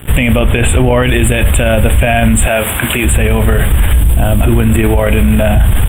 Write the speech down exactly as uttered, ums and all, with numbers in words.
thing about this award is that uh, the fans have complete say over um, who wins the award, and uh,